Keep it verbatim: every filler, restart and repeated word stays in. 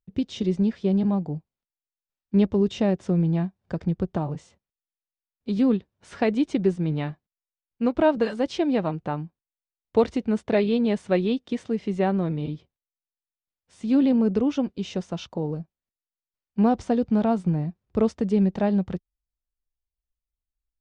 Пить через них я не могу. Не получается у меня, как ни пыталась. Юль, сходите без меня. Ну правда, зачем я вам там? Портить настроение своей кислой физиономией. С Юлей мы дружим еще со школы. Мы абсолютно разные, просто диаметрально противоположные.